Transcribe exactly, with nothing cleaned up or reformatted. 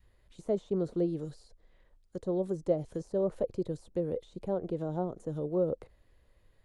She says she must leave us, that her lover's death has so affected her spirit she can't give her heart to her work.